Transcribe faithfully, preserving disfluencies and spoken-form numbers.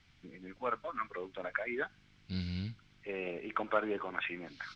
en el cuerpo, ¿no? Producto de la caída, uh-huh. eh, y con pérdida de conocimiento.